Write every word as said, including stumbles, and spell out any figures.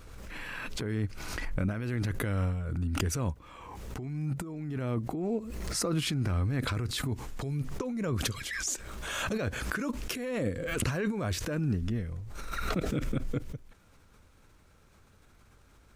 저희 남혜정 작가님께서 봄동이라고 써주신 다음에 가로치고 봄똥이라고 적어주셨어요. 그러니까 그렇게 달고 맛있다는 얘기예요.